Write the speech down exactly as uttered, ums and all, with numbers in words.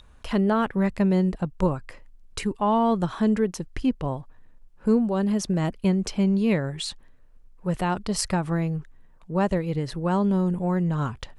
cannot recommend a book to all the hundreds of people whom one has met in ten years without discovering whether it is well known or not.